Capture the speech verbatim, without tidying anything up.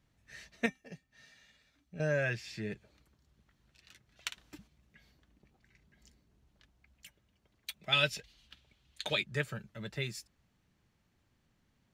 Ah, shit. Wow, that's quite different of a taste.